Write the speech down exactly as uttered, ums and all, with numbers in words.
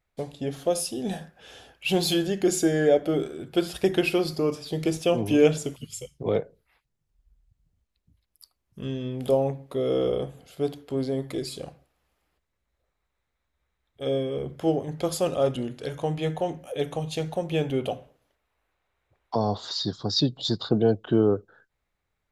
Donc il est fossile. Je me suis dit que c'est un peu peut-être quelque chose d'autre. C'est une question Mhm. piège, c'est pour ça. Ouais. Hmm, donc euh, je vais te poser une question. Euh, pour une personne adulte, elle combien, com- elle contient combien de dents? Ah, c'est facile. Tu sais très bien que